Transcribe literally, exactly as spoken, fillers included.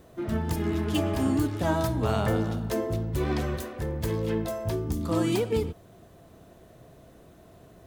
聞く歌は恋人